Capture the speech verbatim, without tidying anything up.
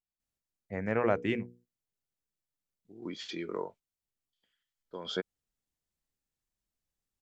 Género latino. Uy, sí, bro. Entonces,